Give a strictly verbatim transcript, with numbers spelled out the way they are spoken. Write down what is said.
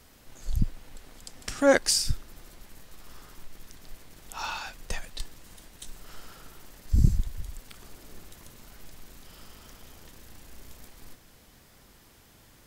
Pricks. Ah, damn it.